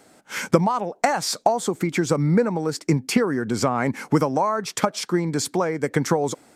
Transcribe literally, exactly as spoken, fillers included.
The Model S also features a minimalist interior design with a large touchscreen display that controls